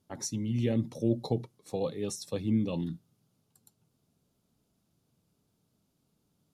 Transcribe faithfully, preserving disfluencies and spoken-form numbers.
Maximilian Prokop vorerst verhindern.